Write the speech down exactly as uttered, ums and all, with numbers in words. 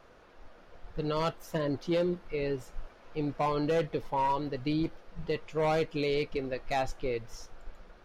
The North Santiam is impounded to form the deep Detroit Lake in the Cascades.